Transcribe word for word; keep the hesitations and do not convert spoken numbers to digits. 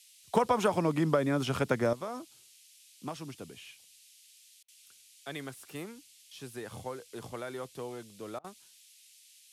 כל פעם שאנחנו נוגעים בעניין הזה של חטא הגאווה, משהו משתבש. אני מסכים שזה יכול, יכולה להיות תיאוריה גדולה,